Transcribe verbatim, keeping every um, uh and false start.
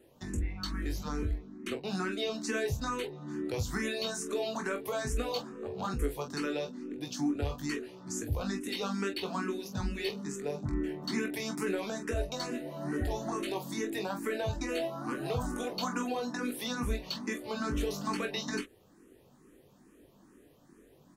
It's like, nothing no name choice now. Cause realness come with a price now. A man prefer tell a lot if the truth not pay. We say vanity and make them lose them weight. It's like, real people no make again. No to work, no faith in a friend again. Enough good for the one them feel with. If me not trust nobody else.